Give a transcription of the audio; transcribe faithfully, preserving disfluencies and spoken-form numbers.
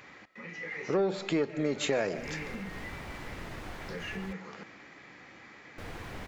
Русский отмечает.